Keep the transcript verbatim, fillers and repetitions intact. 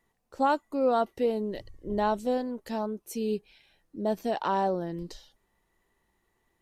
Clark grew up in Navan County, Merthyr Island.